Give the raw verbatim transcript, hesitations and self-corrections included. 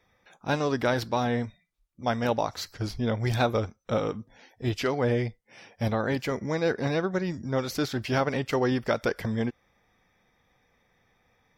I know the guys by my mailbox because, you know, we have a, a H O A, and our H O A, when it, and everybody noticed this, if you have an H O A, you've got that community